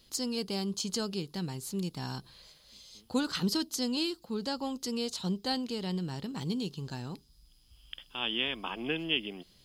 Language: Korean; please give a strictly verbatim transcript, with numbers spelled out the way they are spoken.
골다공증에 대한 지적이 일단 많습니다. 골감소증이 골다공증의 전 단계라는 말은 맞는 얘기인가요? 아, 예, 맞는 얘기입니다.